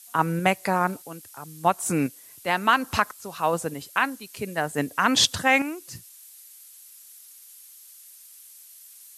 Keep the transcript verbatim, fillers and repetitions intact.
am Meckern und am Motzen. Der Mann packt zu Hause nicht an, die Kinder sind anstrengend.